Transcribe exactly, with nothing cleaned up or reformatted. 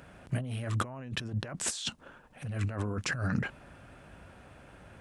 Many have gone into the depths and have never returned.